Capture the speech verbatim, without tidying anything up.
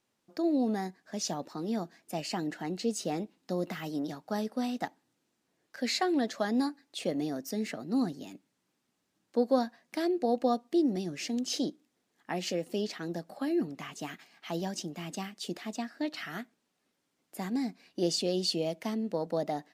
动物们和小朋友在上船之前都答应要乖乖的，可上了船呢，却没有遵守诺言。不过甘伯伯并没有生气，而是非常的宽容大家，还邀请大家去他家喝茶。咱们也学一学甘伯伯的